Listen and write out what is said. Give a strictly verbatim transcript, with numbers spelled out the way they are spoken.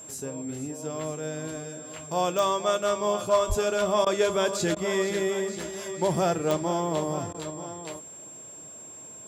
قسم میذاره. حالا منم و خاطره های بچگی محرما